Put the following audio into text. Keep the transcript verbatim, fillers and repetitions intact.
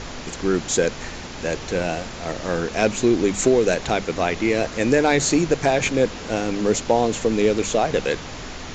with groups that that uh, are, are absolutely for that type of idea, and then I see the passionate um, response from the other side of it.